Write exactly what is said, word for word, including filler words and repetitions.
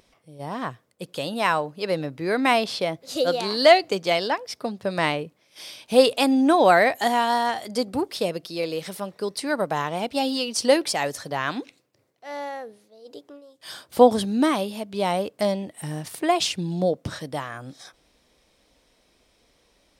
Ja, ik ken jou. Je bent mijn buurmeisje. Wat ja. leuk dat jij langskomt bij mij. Hey, en Noor, uh, dit boekje heb ik hier liggen van Cultuurbarbaren. Heb jij hier iets leuks uitgedaan? Uh, weet ik niet. Volgens mij heb jij een uh, flashmob gedaan.